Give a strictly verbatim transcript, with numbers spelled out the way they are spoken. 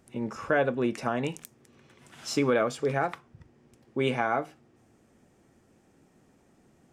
incredibly tiny. See what else we have? We have